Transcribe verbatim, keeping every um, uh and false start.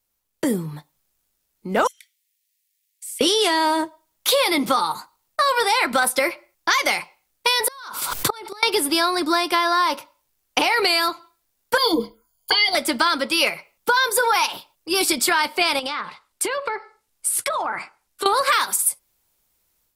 Boom. Nope. See ya. Cannonball. Over there, Buster. Hi there. Hands off. Point blank is the only blank I like. Airmail. Boo. Violet to Bombardier. Bombs away. You should try fanning out. Twofer. Score. Full house.